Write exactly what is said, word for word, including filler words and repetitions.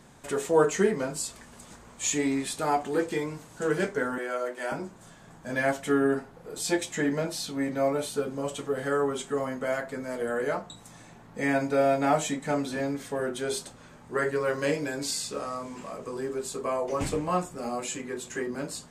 After four treatments, she stopped licking her hip area again, and after six treatments we noticed that most of her hair was growing back in that area, and uh, now she comes in for just regular maintenance. um, I believe it's about once a month now she gets treatments.